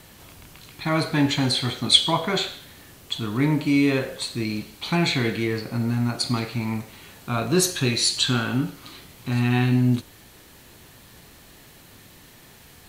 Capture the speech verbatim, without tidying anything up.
Power is being transferred from the sprocket to the ring gear, to the planetary gears, and then that's making uh, this piece turn. And